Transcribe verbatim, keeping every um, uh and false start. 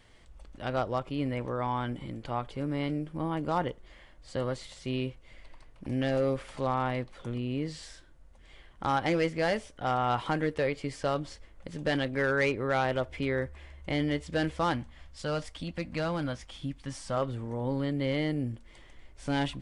I got lucky and they were on and talked to him, and well, I got it. So let's see. No fly, please. Uh, anyways, guys, uh, one hundred thirty-two subs. It's been a great ride up here, and it's been fun. So let's keep it going. Let's keep the subs rolling in. Slash